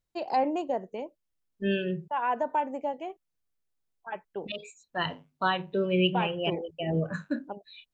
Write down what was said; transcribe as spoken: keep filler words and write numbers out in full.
and नहीं करते हम्म तो आधा पार्ट दिखा के part two next part part two में पार्ट दिखाएंगे टू आगे क्या हुआ अब